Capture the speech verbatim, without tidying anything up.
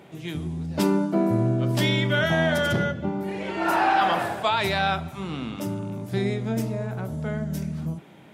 youth. A fever, fever. I'm a fire. Mm. Fever, yeah, I burn.